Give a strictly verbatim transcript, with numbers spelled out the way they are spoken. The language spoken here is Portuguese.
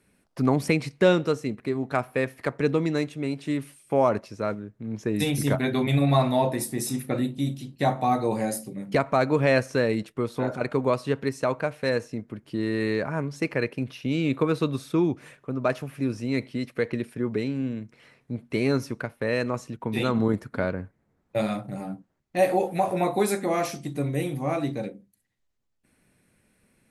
tu não sente tanto assim, porque o café fica predominantemente forte, sabe? Não sei Sim, sim, explicar. predomina uma nota específica ali que, que, que apaga o resto, né? Que apaga o resto, é. E, tipo, eu sou um cara que eu gosto de apreciar o café, assim, porque, ah, não sei, cara, é quentinho. E como eu sou do sul, quando bate um friozinho aqui, tipo, é aquele frio bem intenso, e o café, nossa, ele combina Sim. muito, cara. Aham, aham. É, o- uma, uma coisa que eu acho que também vale, cara.